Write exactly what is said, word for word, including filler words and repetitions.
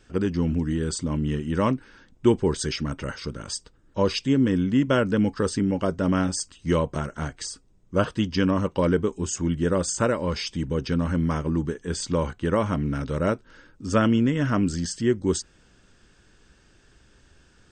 جمهوری اسلامی ایران دو پرسش مطرح شده است. آشتی ملی بر دموکراسی مقدم است یا برعکس؟ وقتی جناح غالب اصولگرا سر آشتی با جناح مغلوب اصلاحگرا هم ندارد، زمینه همزیستی گسترده